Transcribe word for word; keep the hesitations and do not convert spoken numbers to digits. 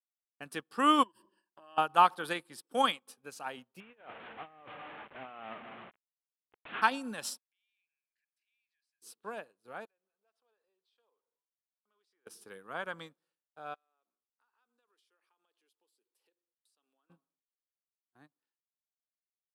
And to prove uh, Doctor Zaki's point, this idea of uh, kindness spreads, right? And that's what it showed. I mean, we see this today, right? I mean, uh, I'm never sure how much you're supposed to tip someone, right?